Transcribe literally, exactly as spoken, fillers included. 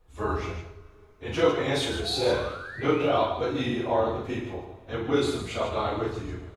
version. And Job answered and said, No doubt, but ye are the people, and wisdom shall die with you.